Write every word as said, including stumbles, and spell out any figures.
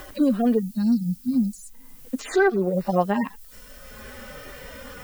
two hundred thousand cents. It's surely worth all that.